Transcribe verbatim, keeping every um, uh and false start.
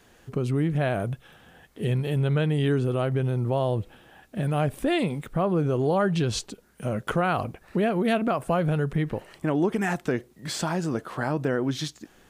Because we've had, in, in the many years that I've been involved, and I think probably the largest uh, crowd. We had, we had about five hundred people. You know, looking at the size of the crowd there, it was just